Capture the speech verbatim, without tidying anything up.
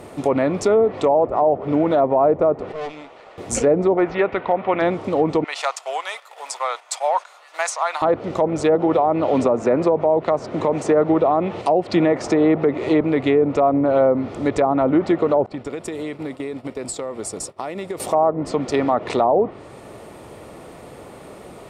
Komponente, dort auch nun erweitert um sensorisierte Komponenten und um Mechatronik. Unsere Torque-Messeinheiten kommen sehr gut an, unser Sensorbaukasten kommt sehr gut an. Auf die nächste Ebene gehend dann äh, mit der Analytik und auf die dritte Ebene gehend mit den Services. Einige Fragen zum Thema Cloud.